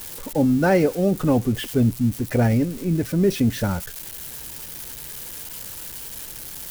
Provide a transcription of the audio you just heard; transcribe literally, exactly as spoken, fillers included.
om nije oanknopingspunten te krijen yn de fermissingsaak.